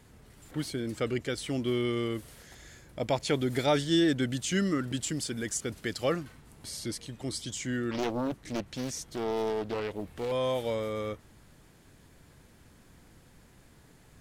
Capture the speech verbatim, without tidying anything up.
Du coup, c'est une fabrication de, à partir de gravier et de bitume. Le bitume, c'est de l'extrait de pétrole. C'est ce qui constitue les routes, les pistes euh, d'aéroports. Euh...